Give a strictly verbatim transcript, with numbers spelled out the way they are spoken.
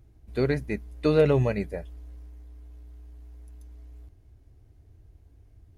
Escritores de toda la humanidad.